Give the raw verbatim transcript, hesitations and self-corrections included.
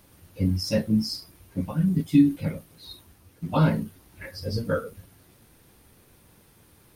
In the sentence "combine the two chemicals", "combine" acts as a verb.